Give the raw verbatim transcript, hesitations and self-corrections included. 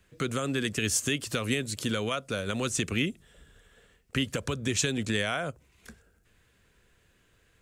peut te vendre de l'électricité qui te revient du kilowatt la, la moitié prix, puis que t'as pas de déchets nucléaires,